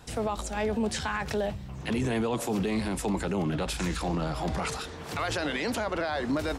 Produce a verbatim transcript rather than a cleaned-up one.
Verwacht waar je op moet schakelen. En iedereen wil ook voor, dingen, voor elkaar doen. En dat vind ik gewoon, uh, gewoon prachtig. Wij zijn een infrabedrijf, maar dat